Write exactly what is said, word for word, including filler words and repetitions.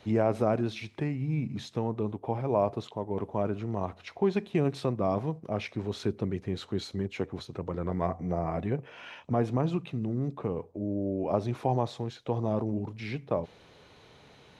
E as áreas de T I estão andando correlatas com agora com a área de marketing, coisa que antes andava, acho que você também tem esse conhecimento, já que você trabalha na, ma- na área, mas mais do que nunca, o- as informações se tornaram ouro digital.